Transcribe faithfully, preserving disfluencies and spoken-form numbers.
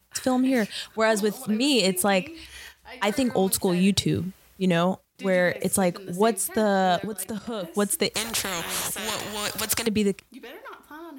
film here. Whereas with me, it's like, I think old school YouTube, you know, where it's like, what's the, what's the hook? What's the intro? What, what, what's going to be the, you better not plan on